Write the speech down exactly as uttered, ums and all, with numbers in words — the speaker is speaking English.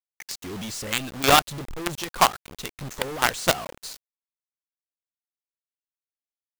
You'll be saying that we ought to depose Ja'Kark and take control ourselves.